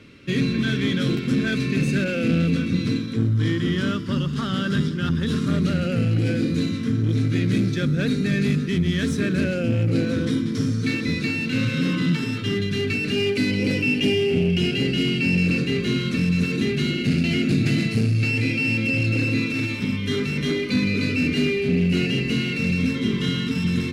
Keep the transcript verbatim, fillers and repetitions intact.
غنى وكلها ابتسامة طير يا فرحة على جناح الحمامة واخذي من جبهتنا للدنيا سلامة